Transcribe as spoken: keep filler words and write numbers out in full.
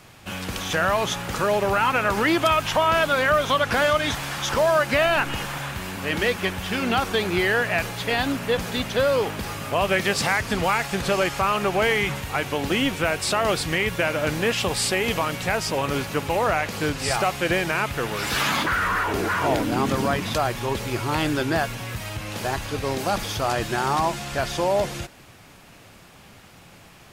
Saros curled around and a rebound try, and the Arizona Coyotes score again. They make it two nothing here at ten fifty-two. Well, they just hacked and whacked until they found a way. I believe that Saros made that initial save on Kessel, and it was Dvorak to yeah. stuff it in afterwards. Oh, down the right side, goes behind the net. Back to the left side now. Kessel